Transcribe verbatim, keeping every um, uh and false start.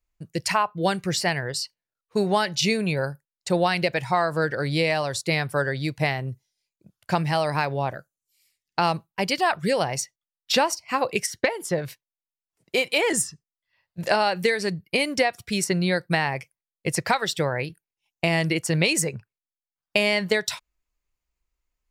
the top one percenters who want Junior to wind up at Harvard or Yale or Stanford or UPenn come hell or high water. Um, I did not realize just how expensive it is. Uh, there's an in-depth piece in New York Mag. It's a cover story, and it's amazing. And they're talking